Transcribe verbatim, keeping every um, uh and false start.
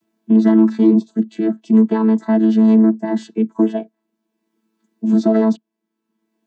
Nous allons créer une structure qui nous permettra de gérer nos tâches et projets. Vous aurez ensuite